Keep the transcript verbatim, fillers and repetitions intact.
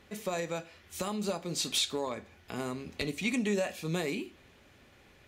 a favour, thumbs up and subscribe. Um, and if you can do that for me,